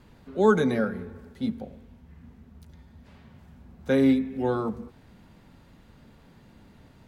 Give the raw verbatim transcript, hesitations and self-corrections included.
ordinary people. They were